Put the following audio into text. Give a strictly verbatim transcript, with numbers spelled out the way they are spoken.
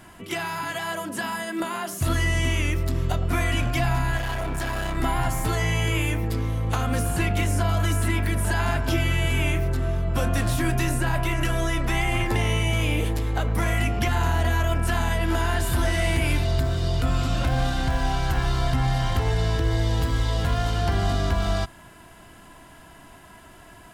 God, I don't die in my sleep. I pray to God I don't die in my sleep. I'm as sick as all these secrets I keep, but the truth is I can only be me. I pray to God I don't die in my sleep.